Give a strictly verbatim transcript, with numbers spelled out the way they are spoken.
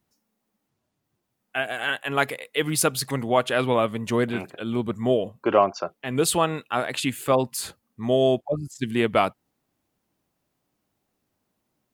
Uh, and like every subsequent watch as well, I've enjoyed it okay. a little bit more. Good answer. And this one, I actually felt more positively about.